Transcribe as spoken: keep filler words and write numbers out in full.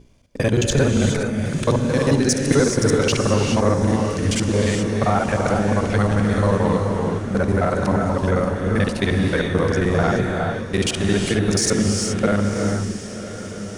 erősödnek. Egyrészt következetes akarok maradni, és ugye pár heten vannak megmenni arról, deliráltam, hogy egy-két hívekből az á i, és egyébként szerintem